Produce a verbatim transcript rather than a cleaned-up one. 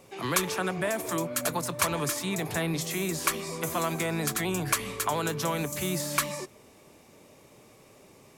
I'm really trying to bear fruit. Like what's the point of a seed and planting these trees if all I'm getting is green? I wanna join the peace.